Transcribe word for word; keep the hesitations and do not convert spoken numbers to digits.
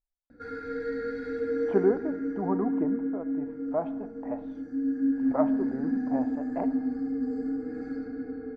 Tillykke, du har nu gennemført det første pas. Det første løbepas af alt.